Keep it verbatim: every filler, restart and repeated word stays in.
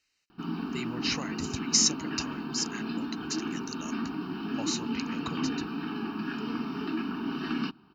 They were tried three separate times and ultimately ended up also being acquitted.